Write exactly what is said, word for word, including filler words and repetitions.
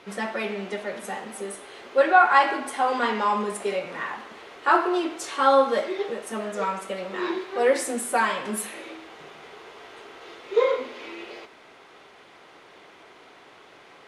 separated in different sentences. What about I could tell my mom was getting mad? How can you tell that, that someone's mom's getting mad? What are some signs?